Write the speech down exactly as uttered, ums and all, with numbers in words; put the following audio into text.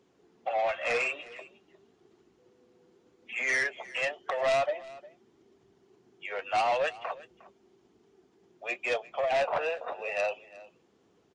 on age, years in karate, your knowledge. We give classes. We have